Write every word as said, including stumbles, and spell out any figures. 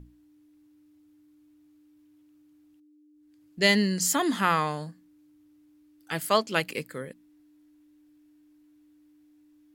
Then somehow I felt like Icarus.